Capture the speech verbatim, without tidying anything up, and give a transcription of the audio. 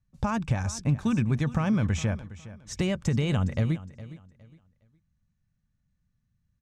Podcasts included with your Prime membership. Stay up to date on every